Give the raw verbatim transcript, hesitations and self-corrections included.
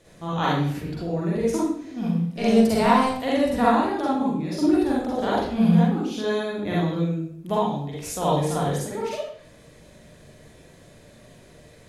av Eiffeltårnet, liksom. Mm. Eller trær. Eller trær, det er mange som blir tent av trær. Mm. Det er kanskje en av de vanligste av de særeste, kanskje.